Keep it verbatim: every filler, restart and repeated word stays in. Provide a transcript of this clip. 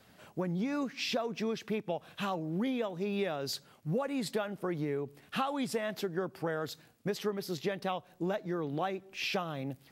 When you show Jewish people how real he is, what he's done for you, how he's answered your prayers, Mister and Missus Gentile, let your light shine.